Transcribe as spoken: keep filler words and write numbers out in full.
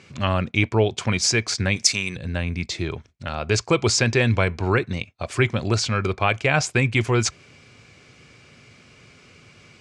on April twenty-sixth, nineteen ninety-two. Uh, this clip was sent in by Brittany, a frequent listener to the podcast. Thank you for this.